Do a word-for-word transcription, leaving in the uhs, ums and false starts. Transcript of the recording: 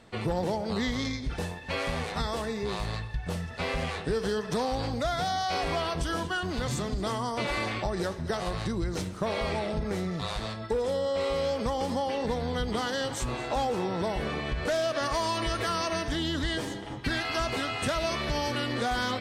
Gonna eat, oh yeah. If you don't know what you've been missing now, all you gotta do is call on me. Oh, no more lonely nights all alone. Baby, all you gotta do is pick up your telephone and dial